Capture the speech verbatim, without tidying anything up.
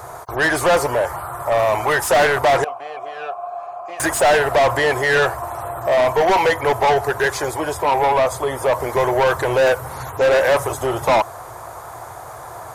read his resume. Um, we're excited about him being here. He's excited about being here. Uh, but we'll make no bold predictions. We're just going to roll our sleeves up and go to work and let, let our efforts do the talk.